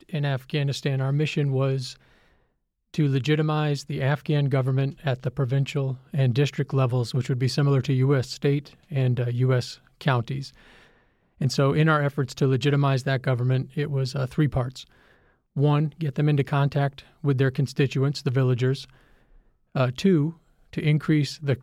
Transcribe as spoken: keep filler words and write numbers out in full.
in Afghanistan, our mission was to legitimize the Afghan government at the provincial and district levels, which would be similar to U S state and uh, U S counties. And so in our efforts to legitimize that government, it was uh, three parts. One, get them into contact with their constituents, the villagers. Uh, two, to increase the